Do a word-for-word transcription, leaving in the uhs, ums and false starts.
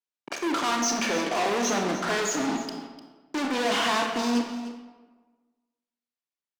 If you concentrate always on the present, you'll be a happy,